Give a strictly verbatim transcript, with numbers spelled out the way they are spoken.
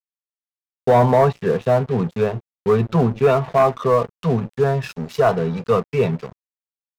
黄毛雪山杜鹃为杜鹃花科杜鹃属下的一个变种。